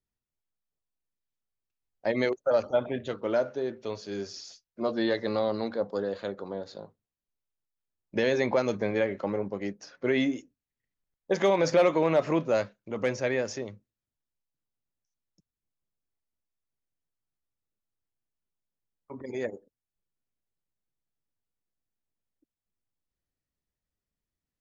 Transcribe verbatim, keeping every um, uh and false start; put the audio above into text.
A mí me gusta bastante el chocolate, entonces no te diría que no, nunca podría dejar de comer, o sea, de vez en cuando tendría que comer un poquito. Pero y, es como mezclarlo con una fruta, lo pensaría así. ¿Tú qué dirías?